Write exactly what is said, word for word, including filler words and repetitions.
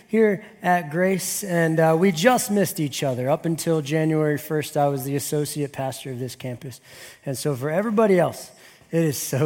here at Grace, and uh, we just missed each other. Up until January first, I was the associate pastor of this campus. And so for everybody else, it is so